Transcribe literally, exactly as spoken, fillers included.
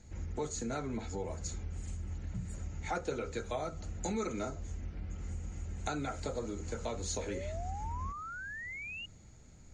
واجتناب المحظورات. حتى الاعتقاد أمرنا أن نعتقد الاعتقاد الصحيح.